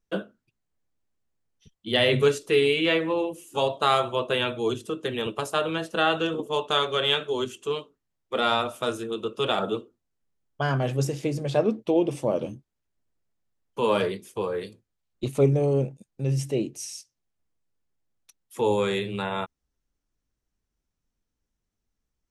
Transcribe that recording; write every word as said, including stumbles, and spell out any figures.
E aí gostei, aí vou voltar, voltar em agosto, terminando passado o mestrado, eu vou voltar agora em agosto para fazer o doutorado. Ah, mas você fez o mestrado todo fora. Foi, foi. E foi no, nos States. Foi na